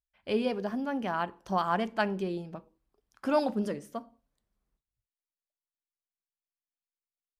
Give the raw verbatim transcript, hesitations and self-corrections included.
에이아이보다 한 단계 아래, 더 아래 단계인 막 그런 거 본 적 있어?